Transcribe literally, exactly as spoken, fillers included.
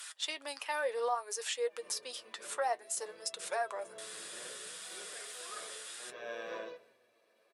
She had been carried along as if she had been speaking to Fred instead of Mister Fairbrother.